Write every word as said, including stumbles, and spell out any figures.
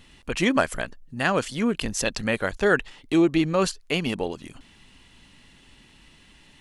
But you, my friend, now if you would consent to make our third, it would be most amiable of you.